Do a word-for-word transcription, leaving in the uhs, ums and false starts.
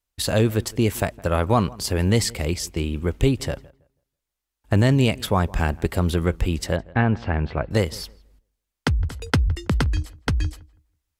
over to the effect that I want, so in this case the repeater. And then the X Y pad becomes a repeater and sounds like this.